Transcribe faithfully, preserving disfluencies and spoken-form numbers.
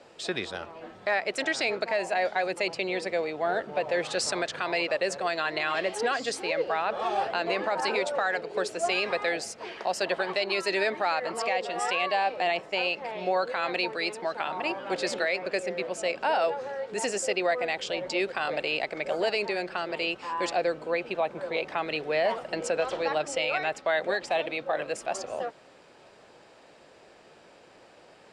cities now. Uh, it's interesting because I, I would say ten years ago we weren't, but there's just so much comedy that is going on now. And it's not just the improv. Um, the improv is a huge part of, of course, the scene, but there's also different venues that do improv and sketch and stand-up. And I think more comedy breeds more comedy, which is great because then people say, oh, this is a city where I can actually do comedy. I can make a living doing comedy. There's other great people I can create comedy with. And so that's what we love seeing. And that's why we're excited to be a part of this festival.